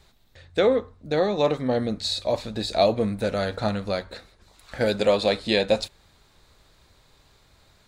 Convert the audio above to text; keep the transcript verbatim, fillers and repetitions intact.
There were there were a lot of moments off of this album that I kind of like heard that I was like, yeah, that's